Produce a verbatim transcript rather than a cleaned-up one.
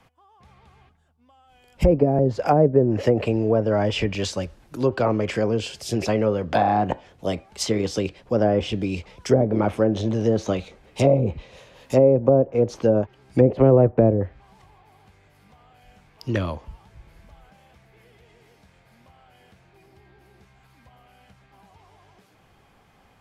Hey guys, I've been thinking whether I should just, like, look on my trailers, since I know they're bad, like, seriously, whether I should be dragging my friends into this, like, hey, hey, but it's the makes my life better. No.